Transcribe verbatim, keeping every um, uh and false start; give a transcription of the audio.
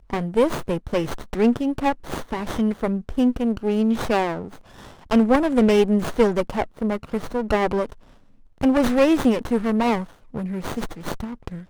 On this they placed drinking cups fashioned from pink and green shells, and one of the maidens filled a cup from a crystal goblet, and was raising it to her mouth when her sister stopped her.